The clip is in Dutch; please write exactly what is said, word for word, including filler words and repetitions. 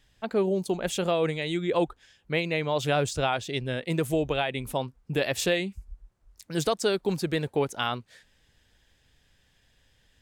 rondom F C Groningen en jullie ook meenemen als luisteraars in, uh, in de voorbereiding van de F C. Dus dat uh, komt er binnenkort aan.